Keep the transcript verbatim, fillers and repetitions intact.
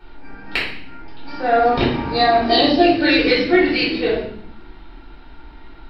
So, yeah, and it's like pretty, it's pretty deep too.